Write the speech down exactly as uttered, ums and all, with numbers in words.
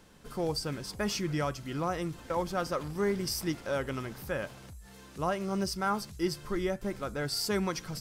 look awesome, especially with the R G B lighting. It also has that really sleek ergonomic fit. Lighting on this mouse is pretty epic, like there is so much